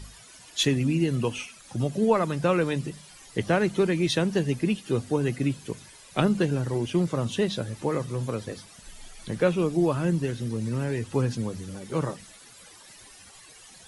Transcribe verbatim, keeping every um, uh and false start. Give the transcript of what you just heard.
se divide en dos. Como Cuba, lamentablemente, está la historia que dice antes de Cristo, después de Cristo, antes de la Revolución Francesa, después de la Revolución Francesa. En el caso de Cuba, antes del cincuenta y nueve, después del cincuenta y nueve. Qué horror.